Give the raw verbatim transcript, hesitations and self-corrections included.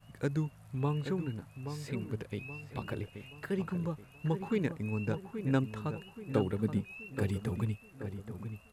ꯑꯗꯨ ꯃꯥꯡꯖꯧꯅꯅ ꯁꯤꯡꯕꯗ ꯑꯩ ꯄꯥꯈꯠꯂꯤ꯫ ꯀꯔꯤꯒꯨꯝꯕ ꯃꯈꯣꯏꯅ ꯑꯩꯉꯣꯟꯗ ꯅꯝꯊꯥꯛ ꯇꯧꯔꯕꯗꯤ ꯀꯔꯤ ꯇꯧꯒꯅꯤ?